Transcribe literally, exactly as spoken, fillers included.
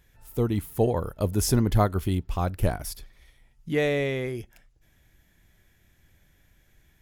thirty-four of the Cinematography Podcast. Yay!